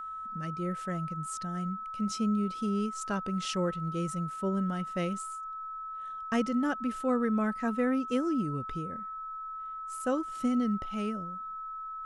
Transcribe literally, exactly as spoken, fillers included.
My dear Frankenstein, continued he, stopping short and gazing full in my face, I did not before remark how very ill you appear, so thin and pale.